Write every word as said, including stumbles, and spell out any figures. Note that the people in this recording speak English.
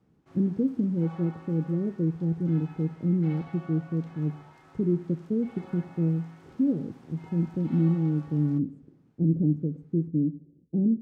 In addition, he has worked for a driveway throughout the United States, and yet his research has produced the first successful cures of cancer, mammary gland, and cancer, excuse me, and